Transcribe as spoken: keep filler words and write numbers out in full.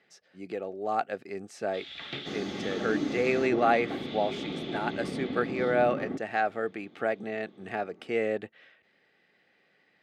You get a lot of insight into her daily life while she's not a superhero, and to have her be pregnant and have a kid